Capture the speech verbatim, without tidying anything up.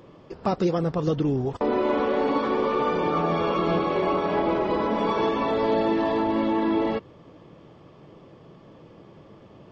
папи Івана Павла другого.